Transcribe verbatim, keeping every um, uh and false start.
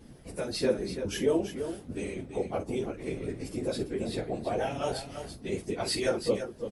instancia de discusión, de compartir eh, distintas experiencias comparadas, este, aciertos